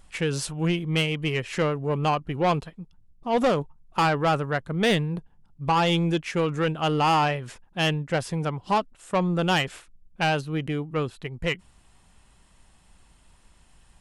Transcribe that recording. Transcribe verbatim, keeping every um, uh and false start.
as we may be assured will not be wanting, although I rather recommend buying the children alive and dressing them hot from the knife, as we do roasting pig.